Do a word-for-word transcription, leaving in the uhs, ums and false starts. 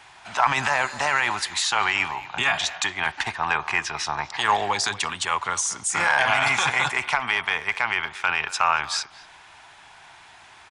I mean, they're they're able to be so evil. They yeah. Just do, you know, pick on little kids or something. You're always a jolly joker. It's, it's, yeah, uh, I mean, it, it can be a bit. It can be a bit funny at times.